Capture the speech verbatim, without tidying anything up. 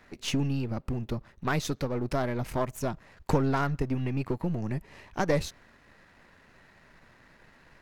ci univa, appunto, mai sottovalutare la forza collante di un nemico comune, adesso